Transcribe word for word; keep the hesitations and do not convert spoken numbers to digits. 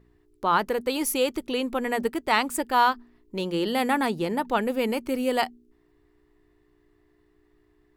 பாத்திரத்தையும் சேத்து clean பண்ணுனதுக்கு thanks அக்கா. நீங்க இல்லன்னா நான் என்ன பண்ணுவேன்னே தெரியல.